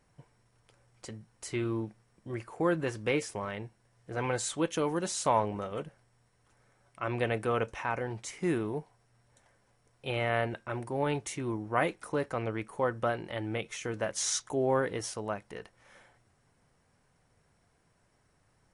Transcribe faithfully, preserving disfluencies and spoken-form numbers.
to, to record this bass line is I'm going to switch over to song mode. I'm going to go to pattern two, and I'm going to right click on the record button and make sure that score is selected.